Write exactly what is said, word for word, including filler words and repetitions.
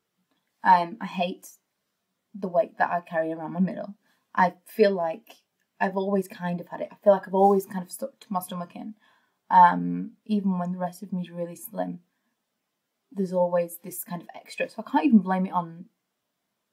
Um, I hate the weight that I carry around my middle. I feel like I've always kind of had it. I feel like I've always kind of stuck my stomach in. Um, even when the rest of me is really slim, there's always this kind of extra. So I can't even blame it on